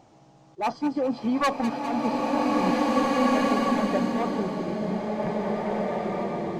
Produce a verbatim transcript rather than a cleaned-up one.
Lassen Sie uns lieber vom zwanzigsten Jahrhundert der Forschung reden.